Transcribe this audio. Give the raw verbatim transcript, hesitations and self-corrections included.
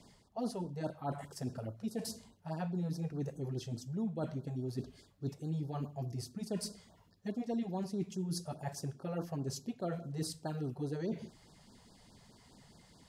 Also, there are accent color presets. I have been using it with the Evolutions Blue, but you can use it with any one of these presets. Let me tell you, once you choose an accent color from the speaker, this panel goes away.